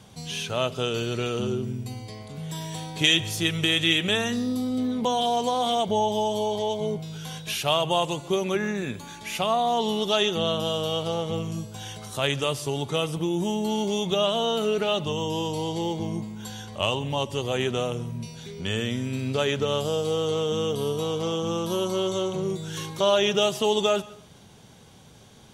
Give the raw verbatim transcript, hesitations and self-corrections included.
шақырым, кетсем бе деймен бала боп, шабады көңіл шалғайға, қайда сол Казгу Городок, Алматы қайда, мен қайда, қайда сол Казгу